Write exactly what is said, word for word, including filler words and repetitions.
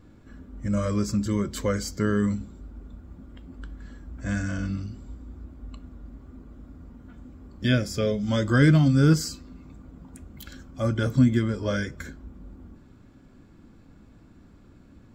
You know, I listened to it twice through, and yeah, so my grade on this, I would definitely give it like